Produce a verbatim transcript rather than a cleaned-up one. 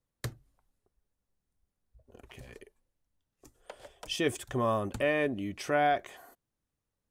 Okay. Shift Command N, new track.